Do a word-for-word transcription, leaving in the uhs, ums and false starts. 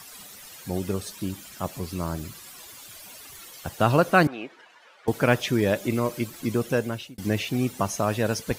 moudrosti a poznání. A tahle ta nit pokračuje i, no, i, i do té naší dnešní pasáže, respektive